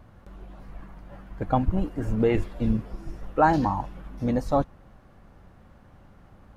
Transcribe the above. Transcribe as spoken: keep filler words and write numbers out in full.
The company is based in Plymouth, Minnesota.